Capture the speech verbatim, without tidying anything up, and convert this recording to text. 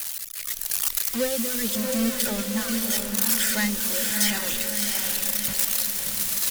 Whether you do or not, Frank will tell you.